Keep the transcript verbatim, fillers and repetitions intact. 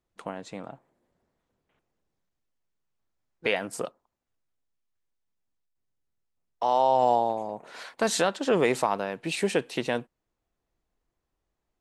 突然醒了。帘子。哦，但实际上这是违法的，必须是提前